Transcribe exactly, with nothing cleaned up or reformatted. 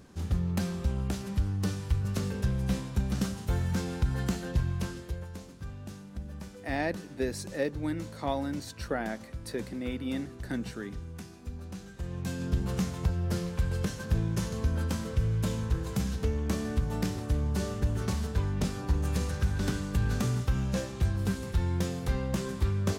Add this Edwyn Collins track to Canadian country.